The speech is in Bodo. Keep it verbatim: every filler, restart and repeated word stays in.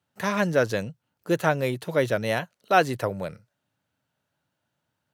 हेंथा हान्जाजों गोथाङै थगायजानाया लाजिथावमोन!